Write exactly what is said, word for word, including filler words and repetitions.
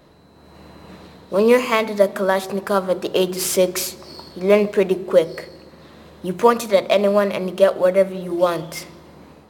When you're handed a Kalashnikov at the age of six, you learn pretty quick. You point it at anyone and you get whatever you want.